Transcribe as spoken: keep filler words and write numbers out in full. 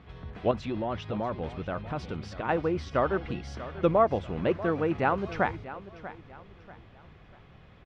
Once you launch the marbles with our custom Skyway starter piece, the marbles will make their way down the track.